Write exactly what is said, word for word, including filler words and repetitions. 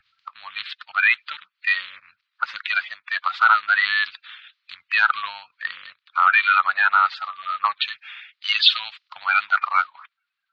como lift operator, eh, hacer que la gente pasara a andar en él, limpiarlo, eh, abrirlo en la mañana, cerrarlo en la noche, y eso como grandes rasgos.